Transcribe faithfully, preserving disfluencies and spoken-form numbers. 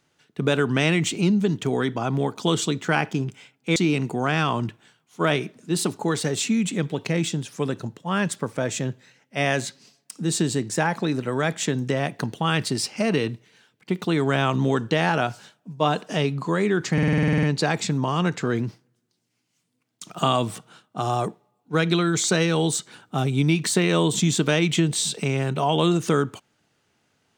to better manage inventory by more closely tracking air, sea, and ground freight. This, of course, has huge implications for the compliance profession, as this is exactly the direction that compliance is headed, particularly around more data, but a greater transaction monitoring of uh, regular sales, uh, unique sales, use of agents, and all other third